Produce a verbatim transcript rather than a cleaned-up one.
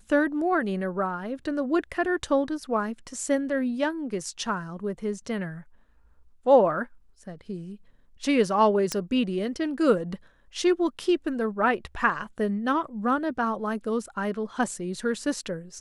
third morning arrived, and the woodcutter told his wife to send their youngest child with his dinner. "For," said he, "she is always obedient and good. She will keep in the right path, and not run about like those idle hussies her sisters."